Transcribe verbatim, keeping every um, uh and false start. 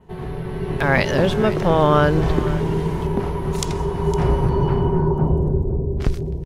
Alright, there's my pawn.